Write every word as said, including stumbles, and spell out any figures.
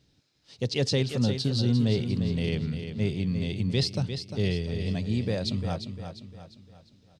Jeg, jeg talte for jeg noget tid siden med en, med en, med en investor, øh, Henrik Egeberg, som har